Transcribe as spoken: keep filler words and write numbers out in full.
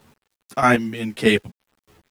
I'm incapable.